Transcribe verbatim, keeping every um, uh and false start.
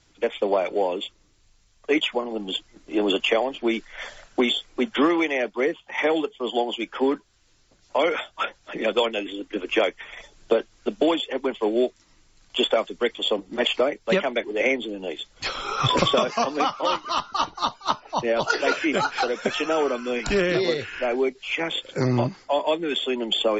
that's the way it was. Each one of them was, it was a challenge. We, we, we drew in our breath, held it for as long as we could. I, you know, I know this is a bit of a joke, but the boys went for a walk just after breakfast on match day. They yep. come back with their hands on their knees. So, so I mean, I, yeah, they did, but, but you know what I mean. Yeah. They, were, they were just, mm. I, I've never seen them so